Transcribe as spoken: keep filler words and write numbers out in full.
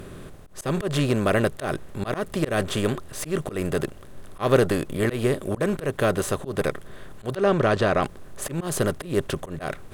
சம்பஜியின் மரணத்தால் மராத்திய ராஜ்யம் சீர்குலைந்தது. அவரது இளைய உடன்பிறக்காத சகோதரர் முதலாம் ராஜாராம் சிம்மாசனத்தை ஏற்றுக்கொண்டார்.